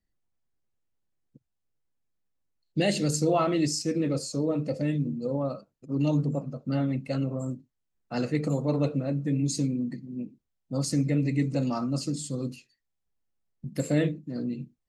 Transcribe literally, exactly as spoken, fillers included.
ماشي، بس هو عامل السن، بس هو انت فاهم اللي هو رونالدو برضك مهما كان رونالدو. على فكره هو برضك مقدم موسم موسم جامد جدا مع النصر السعودي. انت فاهم يعني.